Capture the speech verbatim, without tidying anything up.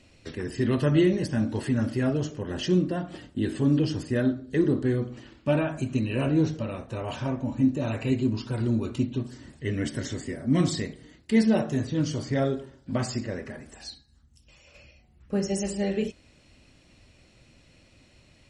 Hay que decirlo también, están cofinanciados por la Xunta y el Fondo Social Europeo para itinerarios, para trabajar con gente a la que hay que buscarle un huequito en nuestra sociedad. Monse, ¿qué es la atención social básica de Cáritas? Pues ese servicio